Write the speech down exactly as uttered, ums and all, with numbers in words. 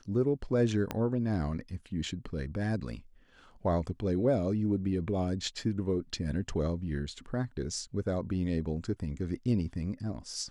little pleasure or renown if you should play badly, while to play well you would be obliged to devote ten or twelve years to practice without being able to think of anything else.